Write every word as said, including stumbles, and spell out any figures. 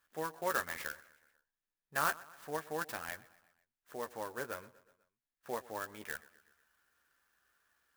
four-quarter measure. Not four four time, four four rhythm, four four meter.